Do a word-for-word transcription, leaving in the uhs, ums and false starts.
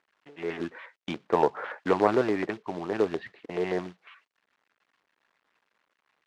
él y todo. Lo malo de vivir en comuneros es que